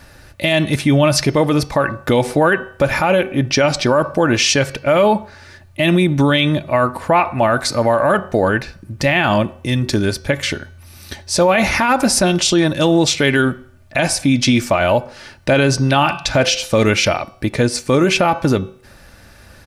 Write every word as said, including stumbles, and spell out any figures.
And if you want to skip over this part, go for it. But how to adjust your artboard is Shift O, and we bring our crop marks of our artboard down into this picture. So I have essentially an Illustrator S V G file that has not touched Photoshop, because Photoshop is a